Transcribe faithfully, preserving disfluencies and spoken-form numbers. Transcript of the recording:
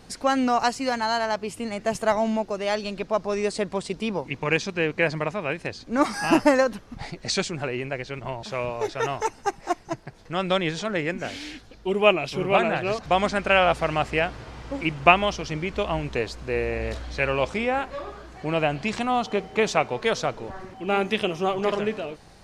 Es cuando has ido a nadar a la piscina y te has tragado un moco de alguien que ha podido ser positivo. ¿Y por eso te quedas embarazada, dices? No, ah, el otro. Eso es una leyenda, que eso no, eso, eso no. No, Andoni, eso son leyendas. Urbanas, urbanas, urbanas, ¿no? Vamos a entrar a la farmacia y vamos, os invito a un test de serología, uno de antígenos. ¿Qué, qué os saco? ¿Qué os saco? Una de antígenos, una, una rondita.